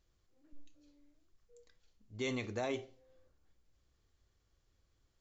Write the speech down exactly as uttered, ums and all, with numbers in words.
денег дай